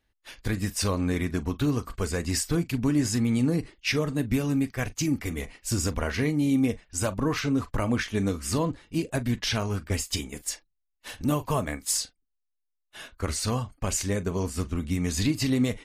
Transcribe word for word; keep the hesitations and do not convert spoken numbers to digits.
Традиционные ряды бутылок позади стойки были заменены черно-белыми картинками с изображениями заброшенных промышленных зон и обветшалых гостиниц. «No comments». Корсо последовал за другими зрителями